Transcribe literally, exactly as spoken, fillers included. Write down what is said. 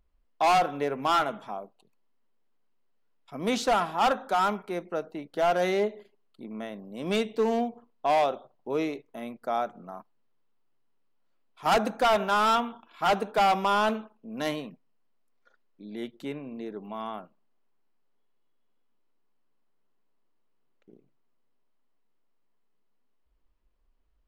और निर्माण भाव के। हमेशा हर काम के प्रति क्या रहे कि मैं निमित्त हूं और कोई अहंकार ना हो। हद का नाम, हद का मान नहीं, लेकिन निर्माण।